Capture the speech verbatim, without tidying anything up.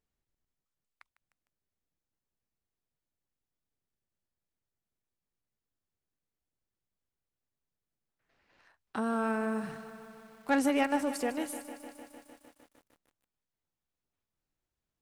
Ah, ¿cuáles serían las opciones?